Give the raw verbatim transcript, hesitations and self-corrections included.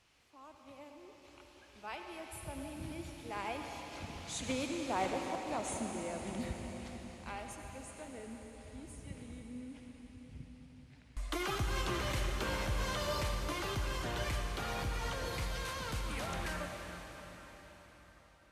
Fortwährend, weil wir jetzt dann nämlich gleich Schweden leider verlassen werden. Also bis dahin. Peace, ihr Lieben.